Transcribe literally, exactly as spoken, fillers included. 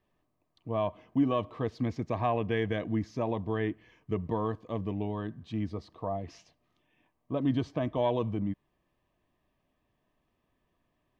Well, we love Christmas. It's a holiday that we celebrate the birth of the Lord Jesus Christ. Let me just thank all of the